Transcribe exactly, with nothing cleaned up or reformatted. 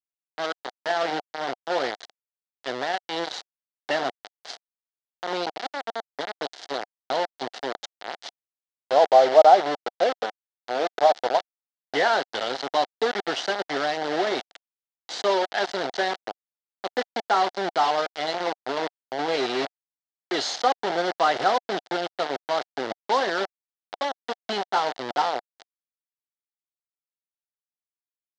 has a value for employers, and that is benefits. I mean, benefits for health insurance. Well, by what I do for paper, it costs a lot. Yeah, it does. About thirty percent of your annual wage. So, as an example, a fifty thousand dollars annual gross wage is supplemented by health insurance that will cost your employer about fifteen thousand dollars.